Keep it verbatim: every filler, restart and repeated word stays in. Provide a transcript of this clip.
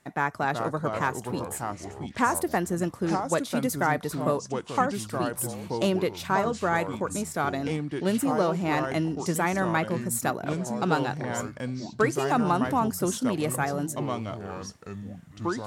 Backlash, backlash over her past over tweets. Her past, tweets. past offenses include past what she described as, quote, harsh tweets as, quote, aimed at child bride Courtney Stodden, Lindsay Lohan, and Courtney designer Stodden, Michael Costello, Lindsay among Lohan, others. Breaking a month-long social media silence, among others.